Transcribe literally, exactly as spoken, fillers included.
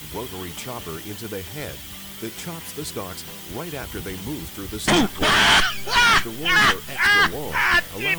rotary chopper into the head that chops the stalks right after they move through the seed. The rolls are extra long, allowing